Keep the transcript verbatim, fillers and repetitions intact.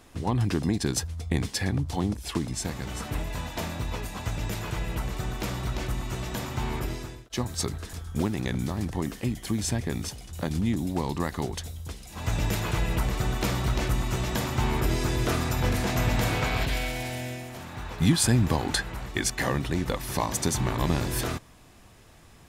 one hundred meters in ten point three seconds. Johnson winning in nine point eight three seconds, a new world record. Usain Bolt is currently the fastest man on Earth.